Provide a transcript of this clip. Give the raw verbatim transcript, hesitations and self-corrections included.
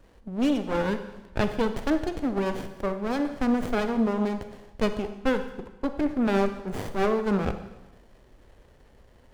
We were, I feel tempted to wish for one homicidal moment that the earth would open her mouth and swallow them up.